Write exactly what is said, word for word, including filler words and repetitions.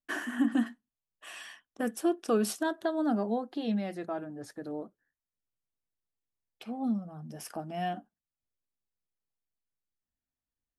じゃ、ちょっと失ったものが大きいイメージがあるんですけど、どうなんですかね？